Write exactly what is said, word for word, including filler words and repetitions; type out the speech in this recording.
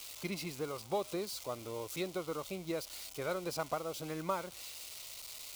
crisis de los botes, cuando cientos de rohingyas quedaron desamparados en el mar,